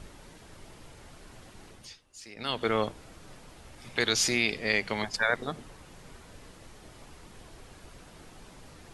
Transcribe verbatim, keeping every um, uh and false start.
Sí, no, pero, pero sí, eh, comencé a verlo.